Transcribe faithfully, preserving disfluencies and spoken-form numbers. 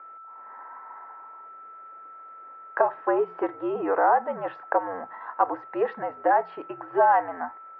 Кафе Сергею Радонежскому об успешной сдаче экзамена.